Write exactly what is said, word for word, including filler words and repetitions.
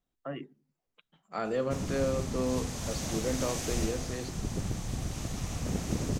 भाई आलिया भट्ट तो student of the year से